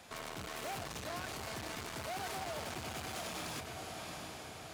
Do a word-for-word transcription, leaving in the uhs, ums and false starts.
What a shot! What a goal!